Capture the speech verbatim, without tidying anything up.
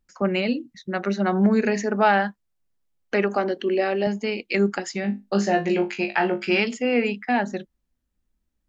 con él, es una persona muy reservada, pero cuando tú le hablas de educación, o sea, de lo que a lo que él se dedica a hacer,